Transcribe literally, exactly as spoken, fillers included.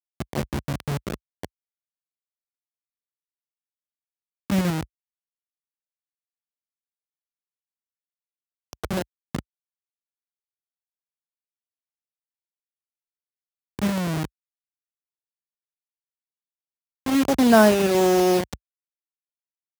한국 나이로